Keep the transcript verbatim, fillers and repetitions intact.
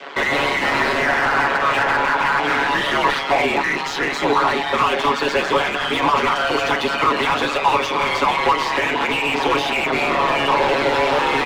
Po ulicy, słuchaj, walczący ze złem, nie można wpuszczać zbrodniarzy z oczu, są podstępni i złośliwi.